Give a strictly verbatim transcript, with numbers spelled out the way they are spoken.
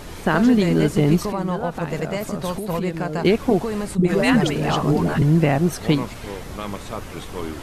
Sammenlignet danske medarbejdere på Ekko under anden verdenskrig.